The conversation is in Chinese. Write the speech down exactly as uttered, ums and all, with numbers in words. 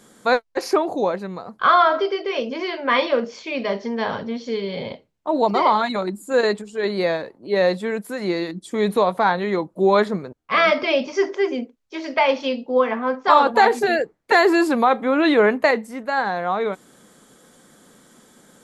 呃，生活是吗？哦，对对对，就是蛮有趣的，真的就是啊，我们好像有一次就是也也就是自己出去做饭，就有锅什么的。哎，对，就是自己就是带一些锅，然后灶哦，的话但是就是但是什么，比如说有人带鸡蛋，然后有人